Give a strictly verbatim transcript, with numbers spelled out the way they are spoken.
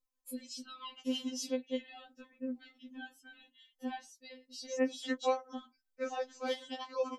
Sizin için ama geçmek geliyor. Tabii ki belki de ters bir şey.